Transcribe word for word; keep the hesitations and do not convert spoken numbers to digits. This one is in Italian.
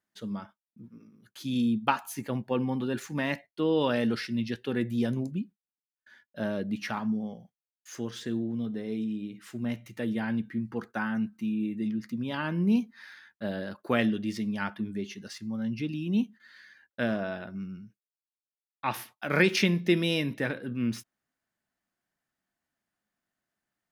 Insomma, mhmm, chi bazzica un po' il mondo del fumetto è lo sceneggiatore di Anubi, ehm, diciamo forse uno dei fumetti italiani più importanti degli ultimi anni, ehm, quello disegnato invece da Simone Angelini. Ehm, ha f recentemente, mhmm, s